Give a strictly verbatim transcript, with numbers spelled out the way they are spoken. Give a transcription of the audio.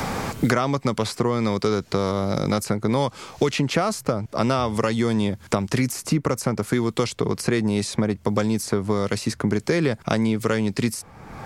грамотно построена вот эта э, наценка. Но очень часто она в районе там, тридцать процентов, и вот то, что вот среднее, если смотреть по больнице в российском ритейле, они в районе тридцать